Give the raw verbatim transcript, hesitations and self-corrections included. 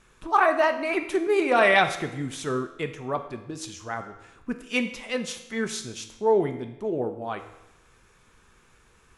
Apply that name to me, I ask of you, sir, interrupted Missus Rattle, with intense fierceness, throwing the door wide.